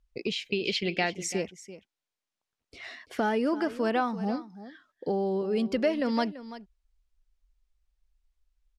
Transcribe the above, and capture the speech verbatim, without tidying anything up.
إيش في إيش اللي قاعد يصير. فيوقف وراهم وينتبه له مق